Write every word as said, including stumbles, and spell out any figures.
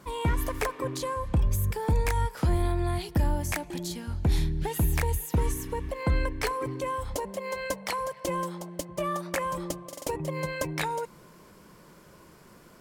Hey, I still fuck with you. It's good luck when I'm like, oh, what's up with you? Wrist, wrist, wrist, whipping in the car with you. Whipping in the car with you. Yo, yo, whipping in the car with you.